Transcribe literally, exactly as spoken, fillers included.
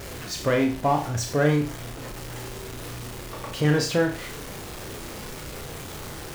spray, uh, spray canister.